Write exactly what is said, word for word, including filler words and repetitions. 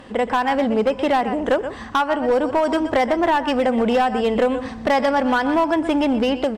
என்ற கனவில் மிதக்கிறார் என்றும் அவர் ஒருபோதும் பிரதமராகிவிட முடியாது என்றும் பிரதமர் மன்மோகன் சிங்கின் வீட்டு